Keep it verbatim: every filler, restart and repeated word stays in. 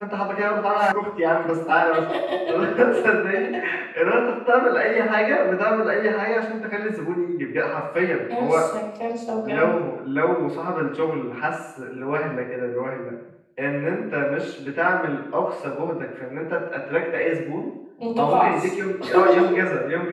انت حتى كده بتعمل على اختي يا عم، بس تعالى بس صدقني ان انت بتعمل اي حاجه بتعمل اي حاجه عشان تخلي الزبون يجي بجد حرفيا. هو كرشه كرشه بجد. لو لو صاحب الشغل حس لوهله كده لوهله ان انت مش بتعمل اقصى جهدك في ان انت تاتراكت اي زبون، هو ممكن يديك يوم اه يوم جزا يوم